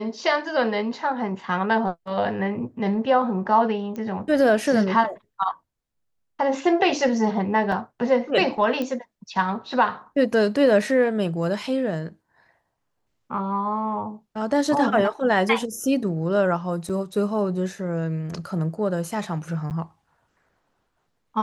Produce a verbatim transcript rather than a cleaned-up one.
像这种能唱很长的和能能飙很高的音，这种对的，是的，就是他的没错。他的声贝是不是很那个？不是肺对，活力是不是很强？是吧？对的，对的，是美国的黑人。哦然后，但是他哦，那好像后来就是吸毒了，然后就最后就是嗯可能过的下场不是很好。